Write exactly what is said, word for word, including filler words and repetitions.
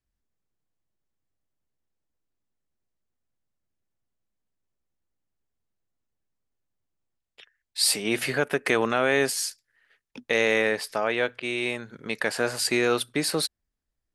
Sí, fíjate que una vez eh, estaba yo aquí, en mi casa es así de dos pisos.